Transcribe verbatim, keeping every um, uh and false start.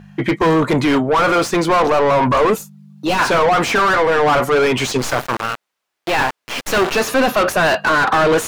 people who can do one of those things well, let alone both. Yeah. So I'm sure we're going to learn a lot of really interesting stuff from her. Yeah. So just for the folks that uh, are listening